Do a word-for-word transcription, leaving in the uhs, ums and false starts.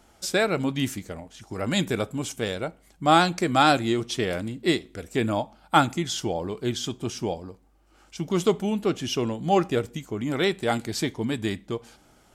serra modificano sicuramente l'atmosfera, ma anche mari e oceani e, perché no, anche il suolo e il sottosuolo. Su questo punto ci sono molti articoli in rete, anche se, come detto,